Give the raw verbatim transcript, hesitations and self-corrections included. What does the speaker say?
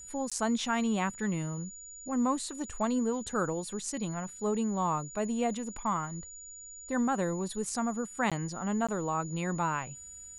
fateful sunshiny afternoon, when most of the twenty little turtles were sitting on a floating log by the edge of the pond. Their mother was with some of her friends on another log nearby.